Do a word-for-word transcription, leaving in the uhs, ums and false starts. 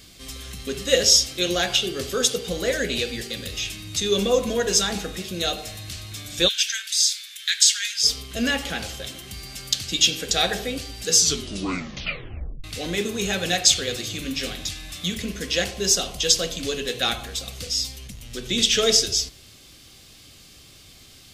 With this, it'll actually reverse the polarity of your image to a mode more designed for picking up film strips, x-rays, and that kind of thing. Teaching photography? This is a great. Or maybe we have an x-ray of the human joint. You can project this up just like you would at a doctor's office. With these choices,